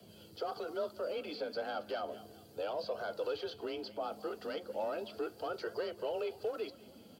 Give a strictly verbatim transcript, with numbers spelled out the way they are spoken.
Chocolate milk for eighty cents a half gallon. They also have delicious green spot fruit drink, orange, fruit punch, or grape for only forty cents.